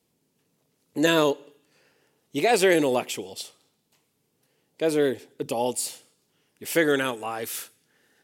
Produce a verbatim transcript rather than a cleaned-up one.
Now, you guys are intellectuals. You guys are adults. You're figuring out life.